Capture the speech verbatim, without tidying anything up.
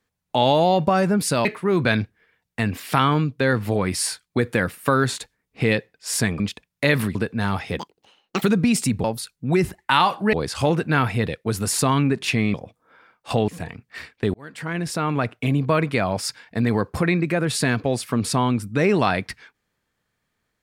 all by themselves, Rick Rubin, and found their voice with their first hit single. Every Hold It Now Hit It. For the Beastie Boys, without Rick Boys, Hold It Now Hit It was the song that changed the whole thing. They weren't trying to sound like anybody else, and they were putting together samples from songs they liked